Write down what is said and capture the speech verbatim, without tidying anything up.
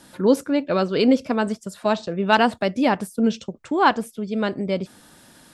losgelegt, aber so ähnlich kann man sich das vorstellen. Wie war das bei dir? Hattest du eine Struktur? Hattest du jemanden, der dich